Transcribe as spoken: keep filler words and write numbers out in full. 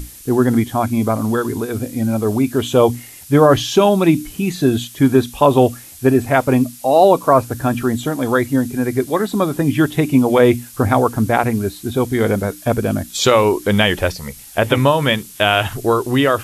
that we're going to be talking about on Where We Live in another week or so. There are so many pieces to this puzzle that is happening all across the country and certainly right here in Connecticut. What are some of the things you're taking away from how we're combating this, this opioid ep- epidemic? So, and now you're testing me. At the moment, uh, we're, we are